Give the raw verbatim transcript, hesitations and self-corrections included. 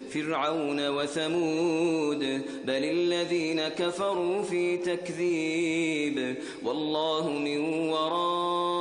فرعون وثمود بل الذين كفروا في تكذيب والله من وراء